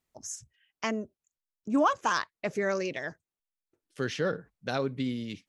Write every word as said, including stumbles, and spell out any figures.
And you want that if you're a leader. For sure. That would be